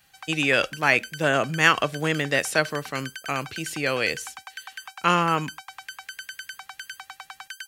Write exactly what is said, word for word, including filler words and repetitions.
media, like the amount of women that suffer from um, P C O S. Um,